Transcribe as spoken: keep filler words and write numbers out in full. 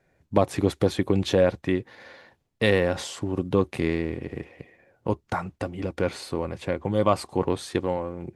bazzico spesso i concerti, è assurdo che ottantamila persone, cioè come Vasco Rossi, è proprio